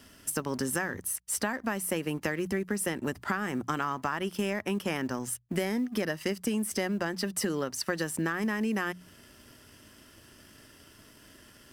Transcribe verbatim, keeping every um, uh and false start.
Desserts. Start by saving thirty-three percent with Prime on all body care and candles. Then get a fifteen stem bunch of tulips for just nine ninety-nine.